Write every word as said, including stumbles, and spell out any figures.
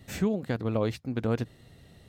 Führung ja beleuchten, bedeutet